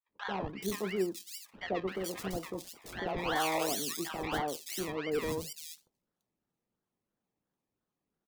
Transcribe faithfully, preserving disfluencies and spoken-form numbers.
um, people who said that they were kind of just getting well, and we found out, you know, later